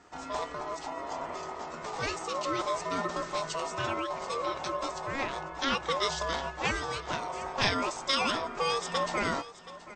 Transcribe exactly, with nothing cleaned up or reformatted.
Please enjoy these beautiful features that are included in this world. Air conditioning, very windows, very stereo, cruise control.